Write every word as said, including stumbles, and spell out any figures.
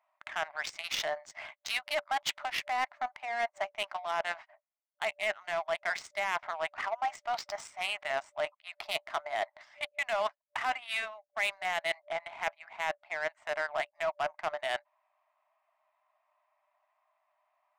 conversations. Do you get much pushback from parents? I think a lot of, I, I don't know, like our staff are like, how am I supposed to say this? Like, you can't come in. You know, how do you frame that, and, and have you had parents that are like, nope, I'm coming in?